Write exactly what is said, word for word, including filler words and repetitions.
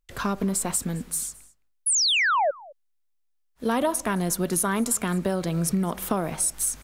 Carbon assessments. LiDAR scanners were designed to scan buildings, not forests.